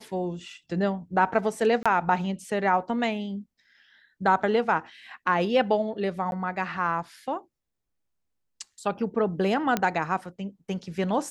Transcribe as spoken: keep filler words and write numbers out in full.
Waffles, entendeu? Dá para você levar. Barrinha de cereal também. Dá para levar. Aí é bom levar uma garrafa. Só que o problema da garrafa tem, tem que ver no